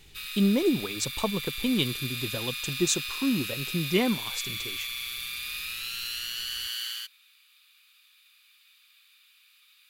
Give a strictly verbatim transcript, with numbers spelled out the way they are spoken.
In many ways, a public opinion can be developed to disapprove and condemn ostentation.